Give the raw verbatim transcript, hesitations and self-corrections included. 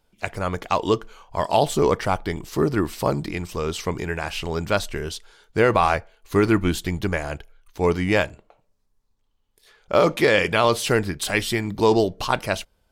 economic outlook are also attracting further fund inflows from international investors, thereby further boosting demand for the yen. Okay, now let's turn to Caixin Global Podcast.